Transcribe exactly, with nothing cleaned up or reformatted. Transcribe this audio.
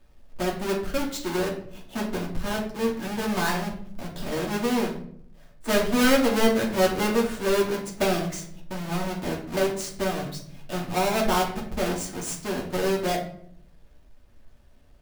but the approach to it had been partly undermined and carried away. For here the river had overflowed its banks in one of the late storms, and all about the place was still very wet.